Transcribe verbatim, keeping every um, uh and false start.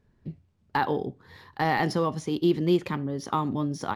at all. Uh, and so obviously even these cameras aren't ones that